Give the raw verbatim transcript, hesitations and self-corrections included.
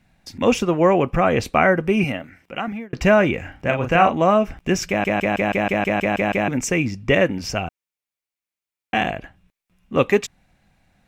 Most of the world would probably aspire to be him. But I'm here to tell you that without love, this guy can't even say he's dead inside. Look, it's